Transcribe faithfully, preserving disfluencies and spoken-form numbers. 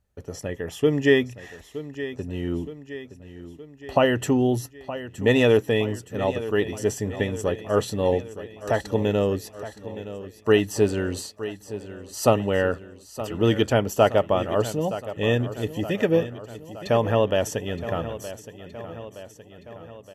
like the Snaker swim jig, swim jig, the new, the new plier tools, plier tools, many other things, and all the great existing things like Arsenal, tactical minnows, braid scissors, braid scissors, sunwear. It's a really good time to stock up on Arsenal. And if you think of it, tell them Hellabass sent you in the comments.